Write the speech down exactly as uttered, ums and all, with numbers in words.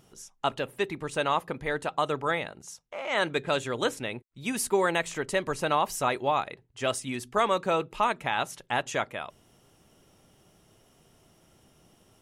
up to fifty percent off compared to other brands. And because you're listening, you score an extra ten percent off site-wide. Just use promo code PODCAST at checkout.